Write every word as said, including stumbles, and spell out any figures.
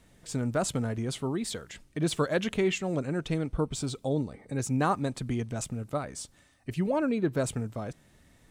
and investment ideas for research. It is for educational and entertainment purposes only, and is not meant to be investment advice. If you want or need investment advice,